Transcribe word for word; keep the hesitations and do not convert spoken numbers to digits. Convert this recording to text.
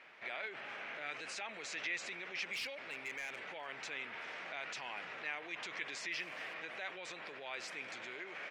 ago uh, that some were suggesting that we should be shortening the amount of quarantine uh, time. Now, we took a decision that that wasn't the wise thing to do.